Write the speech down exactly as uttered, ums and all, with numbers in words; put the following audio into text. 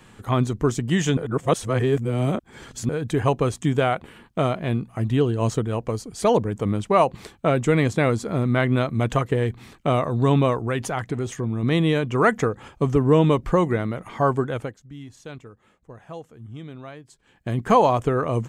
the kinds of persecution to help us do that, uh, and ideally also to help us celebrate them as well. Uh, joining us now is uh, Magda Matake, uh, a Roma rights activist from Romania, director of the Roma program at Harvard F X B Center for Health and Human Rights, and co-author of